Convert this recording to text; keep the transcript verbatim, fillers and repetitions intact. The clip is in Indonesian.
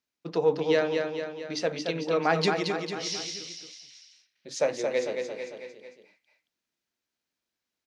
butuh hobi yang bisa bikin gue maju gitu. Bisa juga sih.